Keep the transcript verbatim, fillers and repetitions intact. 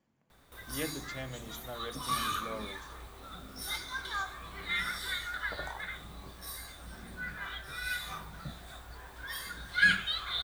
Yet the chairman is not resting on his laurels.